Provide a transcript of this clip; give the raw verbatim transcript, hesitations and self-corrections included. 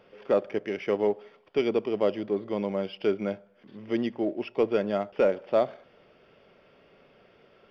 w klatkę piersiową, który doprowadził do zgonu mężczyzny w wyniku uszkodzenia serca.